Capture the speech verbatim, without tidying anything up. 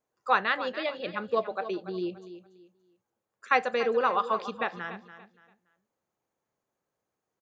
ก่อนหน้านี้ก็ยังเห็นทำตัวปกติดีใครจะไปรู้หรอว่าเขาคิดแบบนั้น